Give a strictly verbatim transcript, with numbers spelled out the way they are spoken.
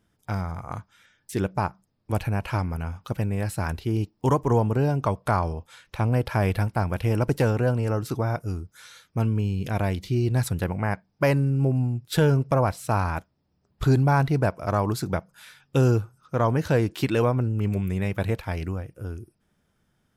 ศิลปะวัฒนธรรมอะนะก็เป็นนิตยสารที่รวบรวมเรื่องเก่าๆทั้งในไทยทั้งต่างประเทศแล้วไปเจอเรื่องนี้เรารู้สึกว่าเออมันมีอะไรที่น่าสนใจมากๆเป็นมุมเชิงประวัติศาสตร์พื้นบ้านที่แบบเรารู้สึกแบบเออเราไม่เคยคิดเลยว่ามันมีมุมนี้ในประเทศไทยด้วยเออ